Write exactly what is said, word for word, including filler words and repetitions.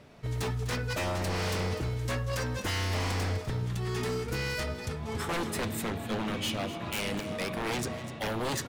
Pro tip for donut shop and bakeries: always